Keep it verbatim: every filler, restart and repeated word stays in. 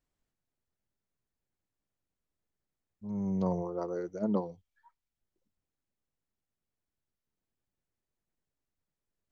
No, la verdad no.